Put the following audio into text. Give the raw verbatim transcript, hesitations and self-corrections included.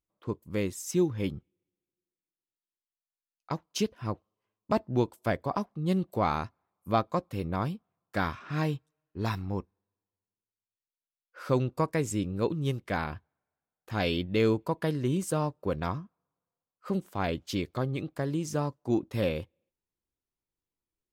thuộc về siêu hình. Óc triết học bắt buộc phải có óc nhân quả và có thể nói cả hai là một. Không có cái gì ngẫu nhiên cả, thảy đều có cái lý do của nó. Không phải chỉ có những cái lý do cụ thể.